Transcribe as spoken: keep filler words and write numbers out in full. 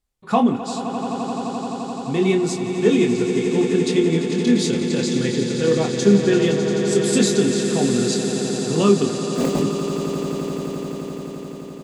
Commoners. Millions, billions of people continue to do so. It's estimated that there are about two billion subsistence commoners globally.